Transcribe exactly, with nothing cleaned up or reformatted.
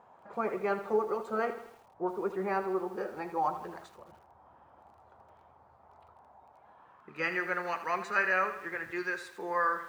point again, pull it real tight, work it with your hand a little bit, and then go on to the next one. Again, you're going to want wrong side out. You're going to do this for